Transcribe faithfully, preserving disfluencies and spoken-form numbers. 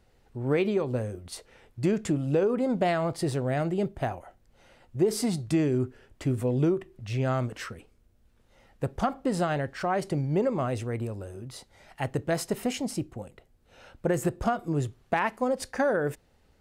Radial loads. Due to load imbalances around the impeller. This is due to volute geometry. The pump designer tries to minimize radial loads at the best efficiency point. But as the pump moves back on its curve,